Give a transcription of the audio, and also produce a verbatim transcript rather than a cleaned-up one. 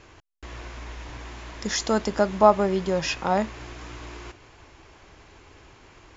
ты что ты как баба ведешь а